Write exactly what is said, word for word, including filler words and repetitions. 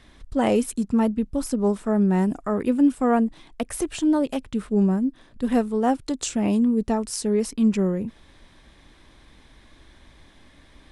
place, it might be possible for a man or even for an exceptionally active woman to have left the train without serious injury.